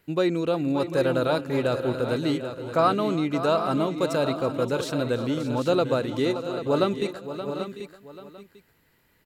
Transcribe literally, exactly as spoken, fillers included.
ಒಂಬೈನೂರ ಮೂವತ್ತೆರಡರ ಕ್ರೀಡಾಕೂಟದಲ್ಲಿ ಕಾನೋ ನೀಡಿದ ಅನೌಪಚಾರಿಕ ಪ್ರದರ್ಶನದಲ್ಲಿ ಮೊದಲ ಬಾರಿಗೆ ಒಲಿಂಪಿಕ್